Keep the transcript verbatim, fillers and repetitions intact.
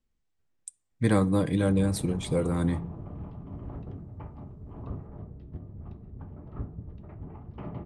Biraz daha ilerleyen süreçlerde hani